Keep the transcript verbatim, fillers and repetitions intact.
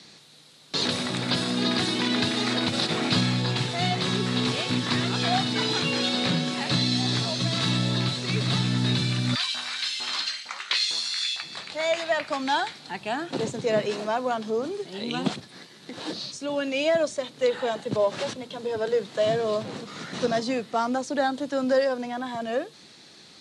Hej, välkomna. Tackar. Jag presenterar Ingmar, våran hund. Ingmar. Slå er ner och sätt er skönt tillbaka så ni kan behöva luta er och kunna djupandas ordentligt under övningarna här nu.